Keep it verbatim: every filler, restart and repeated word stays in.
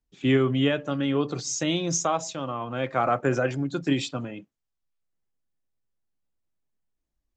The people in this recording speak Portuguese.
Filme é também outro sensacional, né, cara? Apesar de muito triste também.